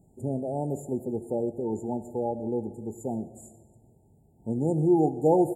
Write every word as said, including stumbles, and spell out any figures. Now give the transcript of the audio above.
Contend earnestly for the faith that was once for all delivered to the saints. And then he will go